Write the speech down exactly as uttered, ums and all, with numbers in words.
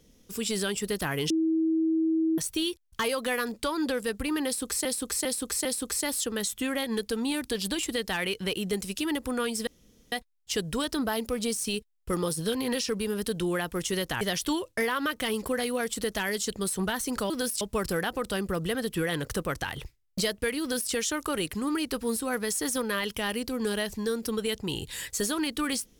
fuqizon qytetarin. Sti, ajo garanton ndërveprimin e sukses, sukses, sukses, sukses që mes tyre në të mirë të çdo qytetari dhe identifikimin e punonjësve që duhet të mbajnë përgjegjësi për mosdhënien e shërbimeve të duhura për qytetarët. Gjithashtu, Rama ka inkurajuar qytetarët që të mos humbasin kohën por të raportojnë problemet e tyre në këtë portal. Gjatë periudhës qershor-korrik, numri i të punësuarve sezonal ka arritur në rreth nëntëmbëdhjetë mijë. Sezoni turistik